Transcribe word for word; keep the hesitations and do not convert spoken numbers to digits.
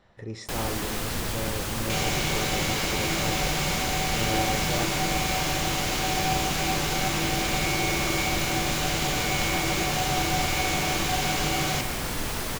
cristalli,